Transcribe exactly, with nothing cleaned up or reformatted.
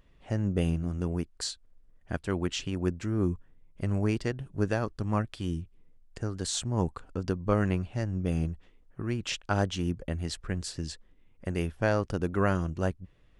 henbane on the wicks, after which he withdrew and waited without the marquee till the smoke of the burning henbane reached Ajib and his princes, and they fell to the ground like